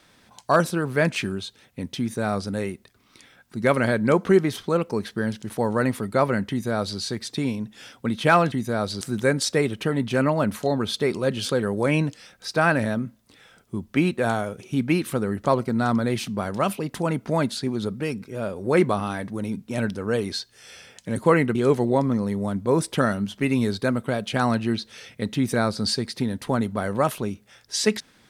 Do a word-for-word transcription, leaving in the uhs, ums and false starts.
Arthur Ventures in two thousand eight. The governor had no previous political experience before running for governor in two thousand sixteen, when he challenged two thousand the then state attorney general and former state legislator Wayne Steinheim, who beat uh, he beat for the Republican nomination by roughly twenty points. He was a big uh, way behind when he entered the race. And according to he overwhelmingly won both terms, beating his Democrat challengers in two thousand sixteen and twenty by roughly six.